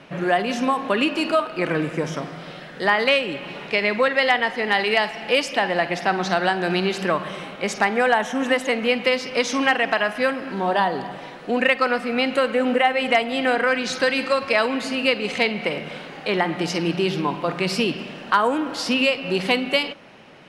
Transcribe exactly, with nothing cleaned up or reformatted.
pluralismo político y religioso. La ley que devuelve la nacionalidad, esta de la que estamos hablando, ministro, española a sus descendientes, es una reparación moral, un reconocimiento de un grave y dañino error histórico que aún sigue vigente, el antisemitismo, porque sí, aún sigue vigente